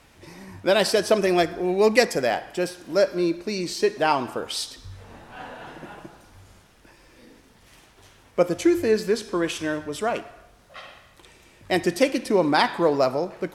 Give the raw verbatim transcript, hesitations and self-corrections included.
Then I said something like, well, we'll get to that. Just let me please sit down first. But the truth is, this parishioner was right. And to take it to a macro level, the